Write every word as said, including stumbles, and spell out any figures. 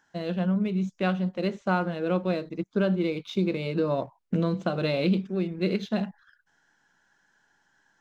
Eh, cioè non mi dispiace interessarmene, però poi addirittura dire che ci credo non saprei. Tu invece?